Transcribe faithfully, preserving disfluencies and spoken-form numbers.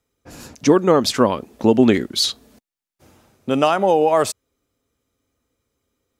Jordan Armstrong, Global News. Nanaimo are